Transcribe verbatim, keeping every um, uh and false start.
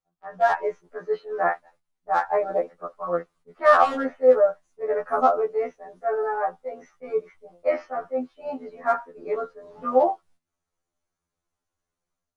And that is the position that, that I would like to put forward. You can't always say, well, we're going to come up with this and da da da, and things stay the same. If something changes, you have to be able to know